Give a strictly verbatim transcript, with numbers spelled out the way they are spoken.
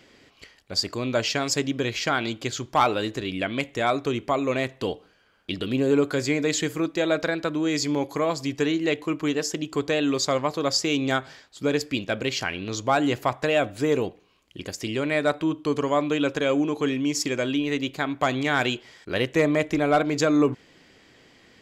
La seconda chance è di Bresciani che su palla di Triglia mette alto di pallonetto. Il dominio delle occasioni dà i suoi frutti al trentaduesimo, cross di Triglia e colpo di testa di Cotello salvato da Segna. Sulla respinta Bresciani non sbaglia e fa tre a zero. Il Castiglione è da tutto trovando il tre a uno con il missile dal limite di Campagnari. La rete mette in allarme giallo.